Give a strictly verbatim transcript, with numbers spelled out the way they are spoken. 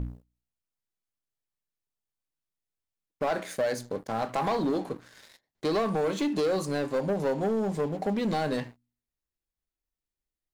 Claro que faz, pô. Tá, tá maluco. Pelo amor de Deus, né? Vamos, vamos, vamos combinar, né?